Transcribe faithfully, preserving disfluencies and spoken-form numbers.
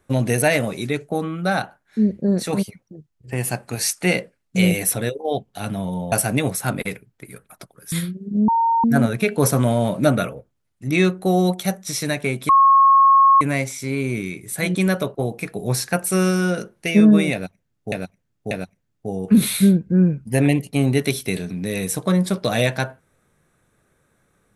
そのデザインを入れ込んだうんうんうん商品うんを制作して、うん。えーそれを、あの、皆さんに収めるっていうようなところです。なので結構その、なんだろう、流行をキャッチしなきゃいけないし、最近だとこう結構推し活っていう分うん野が、こう、こううんうんうん。全面的に出てきてるんで、そこにちょっとあやかっ